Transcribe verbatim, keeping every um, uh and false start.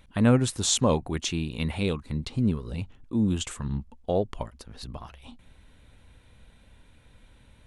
I noticed the smoke, which he inhaled continually, oozed from all parts of his body.